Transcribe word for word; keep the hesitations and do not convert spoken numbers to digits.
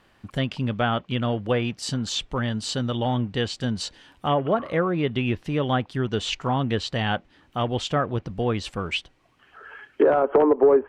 Thinking about, you know, weights and sprints and the long distance, uh, what area do you feel like you're the strongest at? Uh, we'll start with the boys first. Yeah, so on the boys'